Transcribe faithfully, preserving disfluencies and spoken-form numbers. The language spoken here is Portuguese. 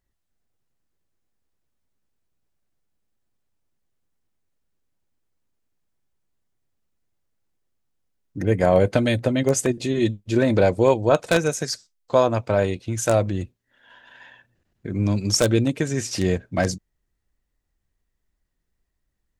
Legal, eu também, também gostei de, de lembrar. Vou, vou atrás dessa escola na praia, quem sabe? Eu não, não sabia nem que existia, mas